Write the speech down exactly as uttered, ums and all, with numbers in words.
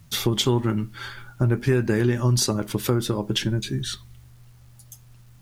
for children and appear daily on site for photo opportunities.